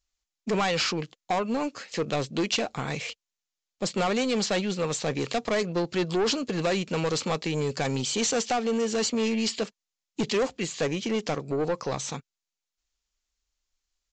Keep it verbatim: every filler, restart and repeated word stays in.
Gemeinschuld-Ordnung für das Deutsche Reich. Постановлением Союзного Совета проект был предложен предварительному рассмотрению комиссии, составленной из восьми юристов и трех представителей торгового класса.